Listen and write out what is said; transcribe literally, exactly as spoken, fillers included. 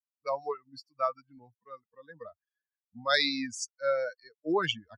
dar uma, uma estudada de novo para lembrar. Mas uh, hoje, a